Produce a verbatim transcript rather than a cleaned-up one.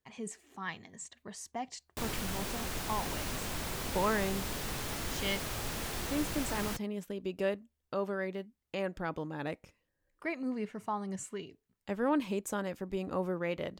At his finest. Respect for Travolta always. Boring. Shit. Things can simultaneously be good, overrated, and problematic. Great movie for falling asleep. Everyone hates on it for being overrated.